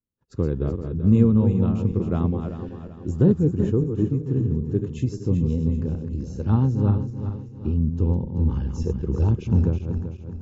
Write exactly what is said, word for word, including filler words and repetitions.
Skoraj da dnevno v našem programu. Zdaj pa je prišel tudi trenutek čisto njenega izraza in to malce drugačnega.